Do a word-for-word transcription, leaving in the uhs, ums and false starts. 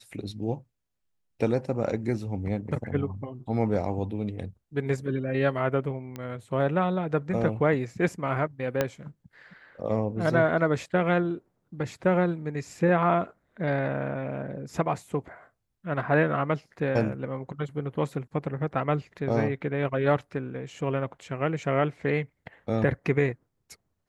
في الأسبوع، ثلاثة بأجزهم يعني، طب حلو خالص. فهم بيعوضوني يعني. بالنسبة للأيام عددهم آه، صغير. لا لا، ده انت اه كويس، اسمع هم يا باشا. اه أنا بالظبط. أنا بشتغل بشتغل من الساعة آه، سبعة الصبح. أنا حاليا عملت آه، حلو. لما ما كناش بنتواصل الفترة اللي فاتت، عملت اه زي كده إيه، غيرت الشغل. أنا كنت شغال شغال في إيه، اه تركيبات.